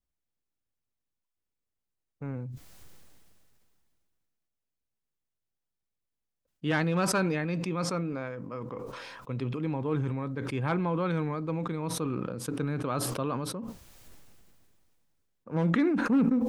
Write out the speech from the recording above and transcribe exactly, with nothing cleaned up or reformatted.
مم. يعني مثلا، يعني انت مثلا آه، كنت بتقولي موضوع الهرمونات ده كي هل موضوع الهرمونات ده ممكن يوصل الست ان هي تبقى عايزه تطلق مثلا؟ ممكن.